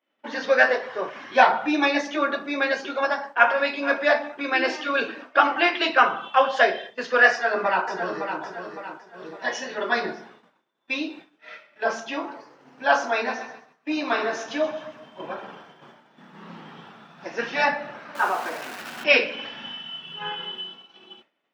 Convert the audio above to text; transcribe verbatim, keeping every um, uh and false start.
जिस वक्त है तो या P minus Q into P minus Q का मतलब after making a pair P minus Q will completely come outside, जिसको rational number आपको बोलते हैं। x is equal to minus P plus Q plus minus P minus Q over, is it clear? अब आप a